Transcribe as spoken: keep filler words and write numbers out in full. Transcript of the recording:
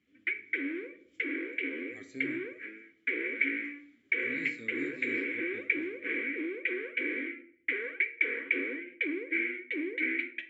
Арсен, Алиса, выйди из